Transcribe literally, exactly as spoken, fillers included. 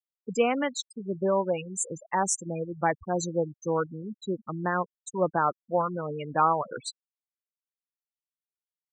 The damage to the buildings is estimated by President Jordan to amount to about four million dollars.